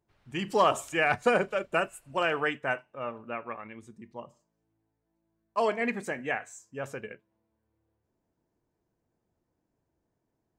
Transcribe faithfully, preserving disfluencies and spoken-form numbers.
D plus, yeah. that, that's what I rate that uh, that run. It was a D plus. Oh, and ninety percent, yes. Yes, I did.